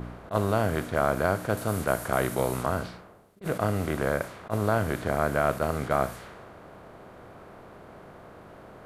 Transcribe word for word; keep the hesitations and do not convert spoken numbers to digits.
Allahü Teala katında kaybolmaz. Bir an bile Allahü Teala'dan gafil